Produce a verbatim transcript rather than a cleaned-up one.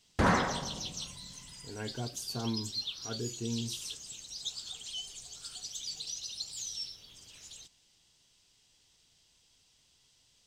And I got some other things.